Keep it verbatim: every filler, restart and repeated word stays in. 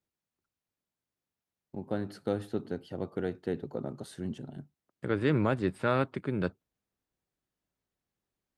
お金使う人ってキャバクラ行ったりとかなんかするんじゃないの？だから全部マジで繋がってくんだっ